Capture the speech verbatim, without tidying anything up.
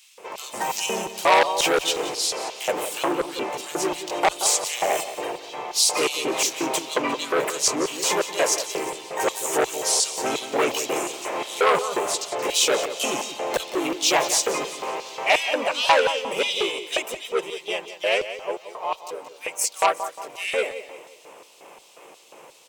All churches and fewer people visit us have staying true to human records moves your destiny. The Force Reawakening. Your host, Bishop E. W. Jackson. And I am here, critic with you again today. Hope you're off to a great start from here.